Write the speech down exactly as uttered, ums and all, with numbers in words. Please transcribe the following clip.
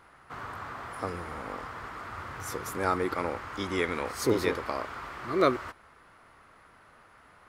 あのそうですね、アメリカの イーディーエム の ディージェー とかなんだ